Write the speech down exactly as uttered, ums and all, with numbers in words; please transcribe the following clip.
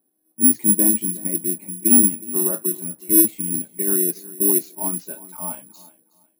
These conventions may be convenient for representation various voice onset times.